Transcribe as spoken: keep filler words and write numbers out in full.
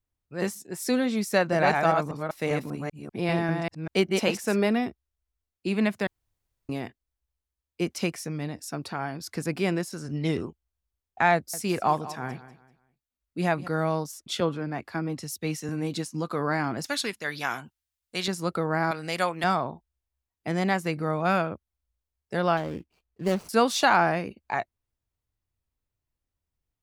As, as soon as you said that, I thought of a family. Yeah, it, it takes a minute, even if they're it. It takes a minute sometimes because again, this is new. I see it all the time. We have girls, children that come into spaces and they just look around, especially if they're young. They just look around and they don't know. And then as they grow up, they're like, they're so shy. I,